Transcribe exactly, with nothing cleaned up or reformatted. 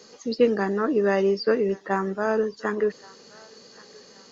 by'ingano, ibarizo, ibitambaro cyangwa ibishushanyo.